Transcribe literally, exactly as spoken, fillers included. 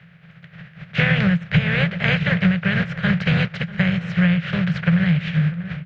During this period, Asian immigrants continued to face racial discrimination.